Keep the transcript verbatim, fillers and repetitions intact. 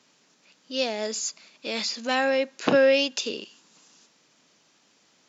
Yes, it's very pretty.